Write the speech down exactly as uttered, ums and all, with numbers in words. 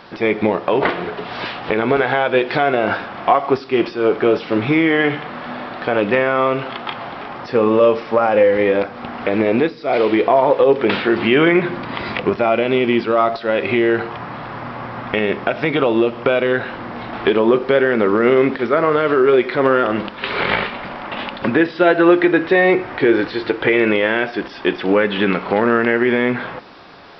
to make more open. And I'm going to have it kind of aquascape, so it goes from here, kind of down to a low flat area. And then this side will be all open for viewing without any of these rocks right here. And I think it'll look better. It'll look better in the room, because I don't ever really come around this side to look at the tank, because it's just a pain in the ass. It's, it's wedged in the corner and everything.